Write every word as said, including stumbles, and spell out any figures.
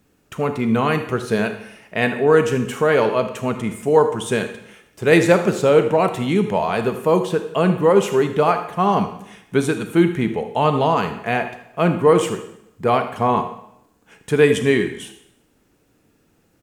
twenty-nine percent, and Origin Trail up twenty-four percent. Today's episode brought to you by the folks at ungrocery dot com. Visit the food people online at ungrocery dot com. Today's news.